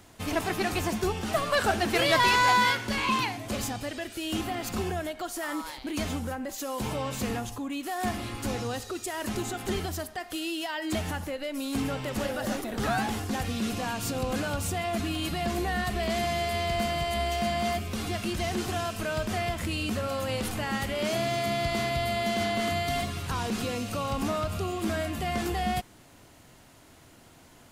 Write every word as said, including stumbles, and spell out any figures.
Pero prefiero que seas tú. No, mejor te cierro yo a ti. Esa pervertida es Kuroneko-san. Brillan sus grandes ojos en la oscuridad. Puedo escuchar tus soplidos hasta aquí. Aléjate de mí, no te vuelvas a acercar. La vida solo se vive una vez. Y aquí dentro protegido estaré. Alguien como tú no entiende.